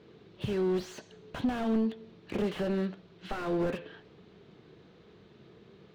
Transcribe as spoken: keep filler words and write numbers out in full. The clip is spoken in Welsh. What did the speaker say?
Hughes, pnawn, rhythm, fawr,